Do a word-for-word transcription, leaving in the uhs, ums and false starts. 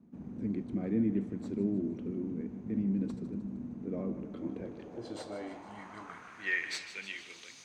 I think it's made any difference at all to any minister that, that I want to contact. This is the new building? Yeah, this is the new building.